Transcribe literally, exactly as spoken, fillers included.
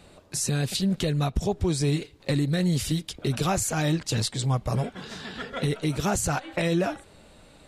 C'est un film qu'elle m'a proposé. Elle est magnifique. Et grâce à elle, tiens, excuse-moi, pardon. Et, et grâce à elle,